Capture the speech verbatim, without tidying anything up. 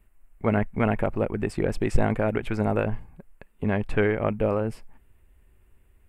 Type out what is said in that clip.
when I when I couple it with this U S B sound card, which was another, you know, two odd dollars.